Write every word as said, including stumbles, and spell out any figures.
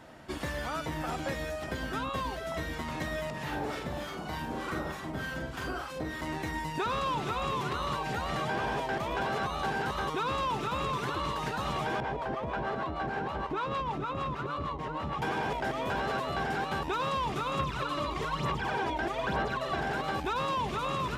Oh, stop it! No! No! No! No! No! No! No! No! No! No!